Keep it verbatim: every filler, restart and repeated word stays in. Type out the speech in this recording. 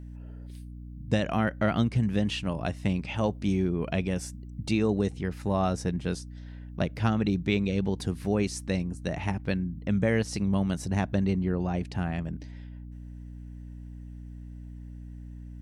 that are, are unconventional, I think, help you, I guess, deal with your flaws, and just like comedy being able to voice things that happened, embarrassing moments that happened in your lifetime. And